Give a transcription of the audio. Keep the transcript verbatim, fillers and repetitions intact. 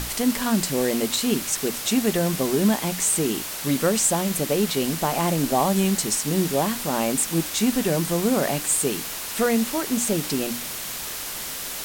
and contour in the cheeks with Juvederm Voluma X C. Reverse signs of aging by adding volume to smooth laugh lines with Juvederm Volure X C. For important safety and